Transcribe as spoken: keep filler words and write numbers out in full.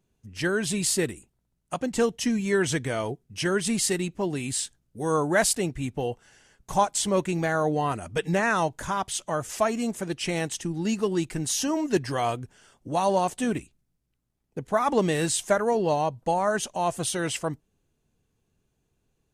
Jersey City. Up until two years ago, Jersey City police were arresting people caught smoking marijuana. But now cops are fighting for the chance to legally consume the drug while off duty. The problem is federal law bars officers from